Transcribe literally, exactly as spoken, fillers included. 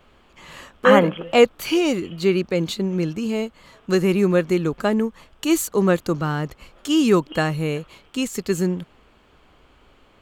ਪਰ ਹਾਂਜੀ। ਇੱਥੇ ਜਿਹੜੀ ਪੈਨਸ਼ਨ ਮਿਲਦੀ ਹੈ ਵਧੇਰੀ ਉਮਰ ਦੇ ਲੋਕਾਂ ਨੂੰ, ਕਿਸ ਉਮਰ ਤੋਂ ਬਾਅਦ ਕੀ ਯੋਗਤਾ ਹੈ ਕਿ ਸਿਟੀਜ਼ਨ